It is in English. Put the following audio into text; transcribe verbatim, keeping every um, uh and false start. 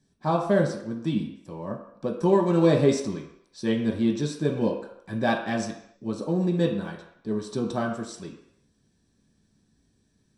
How fares it with thee, Thor? But Thor went away hastily, saying that he had just then woke, and that as it was only midnight, there was still time for sleep.